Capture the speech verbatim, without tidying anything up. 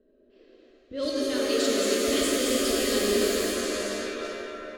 Build the foundations.